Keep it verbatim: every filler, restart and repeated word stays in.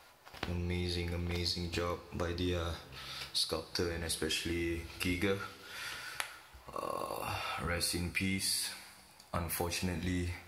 Amazing, amazing job by the uh, sculptor and especially Giga. Uh, rest in peace. Unfortunately,